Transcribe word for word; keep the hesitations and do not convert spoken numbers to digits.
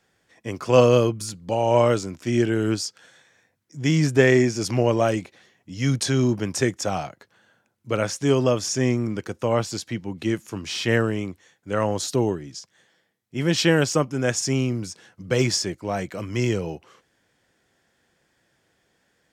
in clubs, bars, and theaters. These days, it's more like YouTube and TikTok. But I still love seeing the catharsis people get from sharing their own stories. Even sharing something that seems basic, like a meal